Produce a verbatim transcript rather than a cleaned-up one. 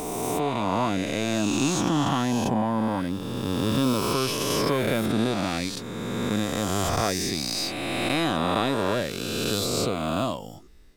one a.m. Eastern Time tomorrow morning, within the first stroke after midnight, when it hits high seas. And by the way, just so you know,